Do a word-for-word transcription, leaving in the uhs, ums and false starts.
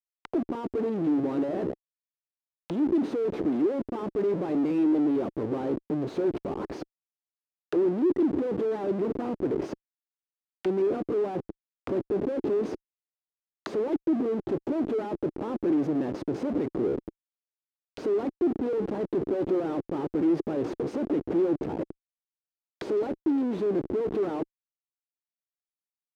the property you want to edit. You can search for your property by name in the upper right in the search box. Or you can filter out your properties. In the upper left, click the filters. Select the group to filter out the properties in that specific group. Select the field type to filter out properties by a specific field type. Select the user to filter out